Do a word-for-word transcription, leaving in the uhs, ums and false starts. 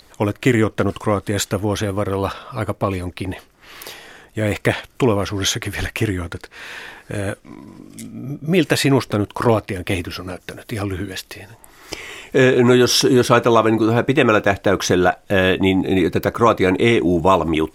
Olet kirjoittanut Kroatiasta vuosien varrella aika paljonkin ja ehkä tulevaisuudessakin vielä kirjoitat. Miltä sinusta nyt Kroatian kehitys on näyttänyt ihan lyhyesti? No jos, jos ajatellaan niin kuin pitemmällä tähtäyksellä, niin, niin tätä Kroatian E U-valmiutta,